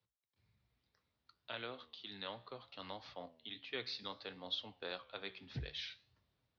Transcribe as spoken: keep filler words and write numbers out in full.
Alors qu'il n'est encore qu'un enfant, il tue accidentellement son père avec une flèche.